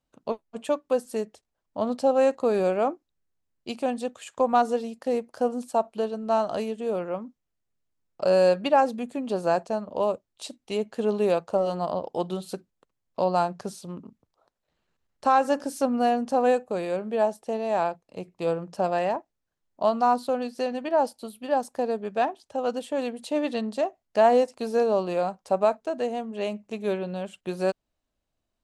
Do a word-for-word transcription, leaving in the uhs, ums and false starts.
O, o çok basit. Onu tavaya koyuyorum. İlk önce kuşkonmazları yıkayıp kalın saplarından ayırıyorum. Ee, biraz bükünce zaten o çıt diye kırılıyor, kalan o odunsu olan kısım. Taze kısımlarını tavaya koyuyorum. Biraz tereyağı ekliyorum tavaya. Ondan sonra üzerine biraz tuz, biraz karabiber. Tavada şöyle bir çevirince gayet güzel oluyor. Tabakta da hem renkli görünür, güzel.